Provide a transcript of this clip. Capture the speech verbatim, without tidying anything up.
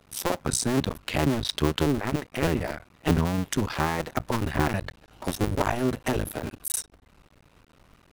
four percent of Kenya's total land area and home to herd upon herd of the wild elephants.